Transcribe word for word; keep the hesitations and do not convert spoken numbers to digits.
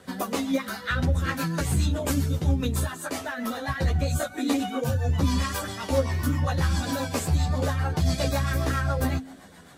Pamilya ang amo kahit na sino ang tutuming sasaktan, malalagay sa peligro. Kung pinasa kahon, walang malang testigo, darating kaya ang araw na